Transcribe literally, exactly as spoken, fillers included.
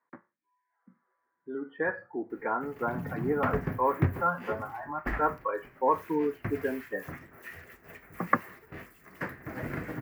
Lucescu begann seine Karriere als Torhüter in seiner Heimatstadt bei Sportul Studențeni.